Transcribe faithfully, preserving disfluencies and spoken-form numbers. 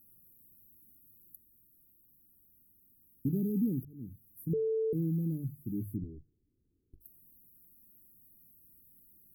Gidan rediyon Kano sun kawo mana shirye-shirye.